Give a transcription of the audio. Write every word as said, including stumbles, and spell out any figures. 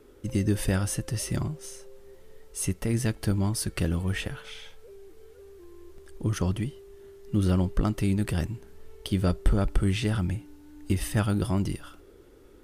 l'idée de faire cette séance, c'est exactement ce qu'elle recherche. Aujourd'hui, nous allons planter une graine qui va peu à peu germer et faire grandir.